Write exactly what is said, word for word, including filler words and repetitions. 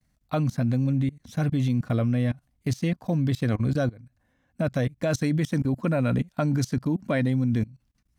आं सानदोंमोन दि सारभिसिं खालामनाया एसे खम बेसेनावनो जागोन, नाथाय गासै बेसेनखौ खोनानानै आं गोसोखौ बायनाय मोनदों।